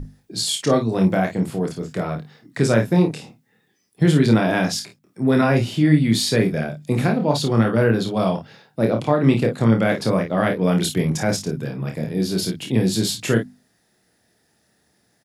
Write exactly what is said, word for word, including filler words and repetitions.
struggling back and forth with God. Because I think, here's the reason I ask. When I hear you say that, and kind of also when I read it as well, like a part of me kept coming back to like, all right, well, I'm just being tested then. Like, is this a, you know, is this a trick?